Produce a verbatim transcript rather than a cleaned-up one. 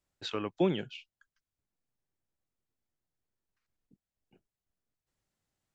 solo puños.